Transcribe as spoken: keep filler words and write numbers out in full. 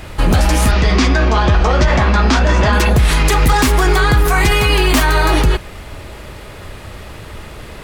Must be something in the water or that I'm my mother's daughter. Don't fuck with my